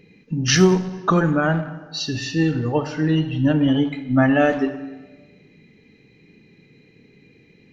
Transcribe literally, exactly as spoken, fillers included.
Joe Coleman se fait le reflet d'une Amérique malade.